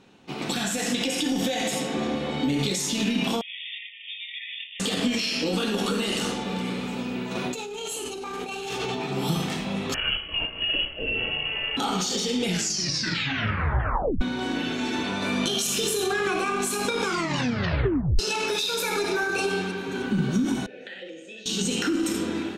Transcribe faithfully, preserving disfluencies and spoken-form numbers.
Princesse, mais qu'est-ce que vous faites? Mais qu'est-ce qu'il lui prend? Capuche, on va nous reconnaître. Tenez, c'était parfait. Oh, G G, merci. Excusez-moi, madame, ça peut pas. J'ai quelque chose à vous demander. Mmh. Allez-y, je vous écoute.